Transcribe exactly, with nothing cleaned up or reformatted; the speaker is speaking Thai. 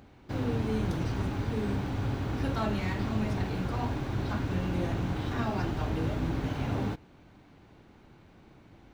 คือดีค่ะคือคือตอนนี้ทางบริษัทเองก็หักเงินเดือนห้าวันต่อเดือนอยู่แล้ว